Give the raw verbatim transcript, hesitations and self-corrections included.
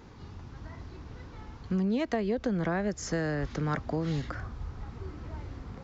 мне тойота нравится это морковник